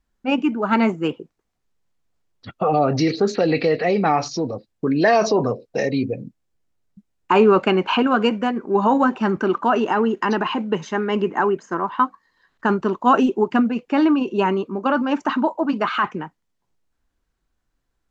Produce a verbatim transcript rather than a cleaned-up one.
ماجد وهنا الزاهد. اه، دي القصة اللي كانت قايمة على الصدف، كلها صدف تقريبا. ايوه كانت حلوه جدا، وهو كان تلقائي قوي. انا بحب هشام ماجد قوي بصراحه. كان تلقائي وكان بيتكلم، يعني مجرد ما يفتح بقه بيضحكنا.